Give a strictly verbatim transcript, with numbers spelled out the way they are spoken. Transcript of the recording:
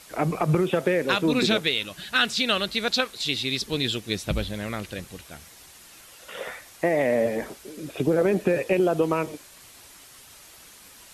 A, a bruciapelo. A subito. bruciapelo. Anzi, no, non ti facciamo. Sì, ci rispondi su questa, poi ce n'è un'altra importante. Eh, sicuramente è la domanda